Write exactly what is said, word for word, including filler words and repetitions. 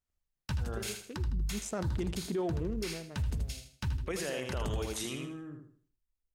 Ah. Ninguém sabe que ele que criou o mundo, né? Mas, Pois pois é, é, então, então, Odin